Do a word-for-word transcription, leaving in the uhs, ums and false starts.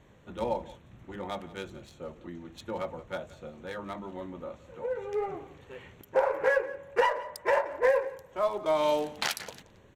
The dogs, we don't have a business, so we would still have our pets. So they are number one with us, dogs. Togo.